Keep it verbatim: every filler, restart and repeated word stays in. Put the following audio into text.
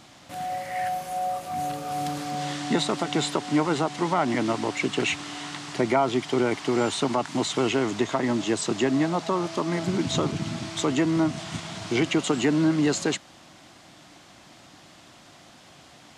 Jest to takie stopniowe zatruwanie, no bo przecież te gazy, które, które są w atmosferze, wdychając je codziennie, no to, to my w co, codziennym życiu codziennym jesteśmy